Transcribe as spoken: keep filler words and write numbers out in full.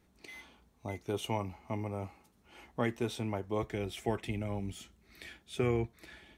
like this one. I'm gonna write this in my book as fourteen ohms. So